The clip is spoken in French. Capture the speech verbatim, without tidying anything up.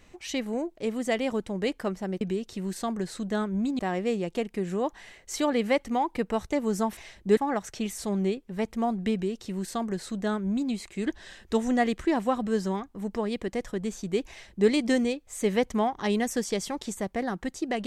chez vous et vous allez retomber, comme ça m'est bébé qui vous semble soudain minuscule, arrivé il y a quelques jours, sur les vêtements que portaient vos enfants de lorsqu'ils sont nés, vêtements de bébé qui vous semblent soudain minuscules, dont vous n'allez plus avoir besoin. Vous pourriez peut-être décider de les donner, ces vêtements, à une association qui s'appelle Un Petit Bagage